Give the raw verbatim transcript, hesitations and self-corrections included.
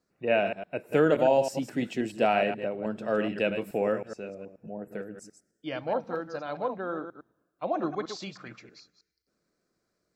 Yeah, a third of all sea creatures died that weren't already dead before, so more thirds. Yeah, more thirds, and I wonder, I wonder which sea creatures.